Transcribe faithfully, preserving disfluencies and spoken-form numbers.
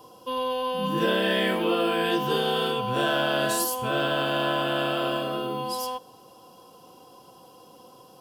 They were the best pals.